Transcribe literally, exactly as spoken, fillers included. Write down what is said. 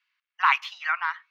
หลายทีแล้วนะ